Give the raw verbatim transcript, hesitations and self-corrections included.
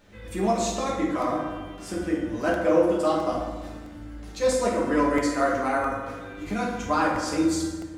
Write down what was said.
If you want to stop your car, simply let go of the top button. Just like a real race car driver, you cannot drive the same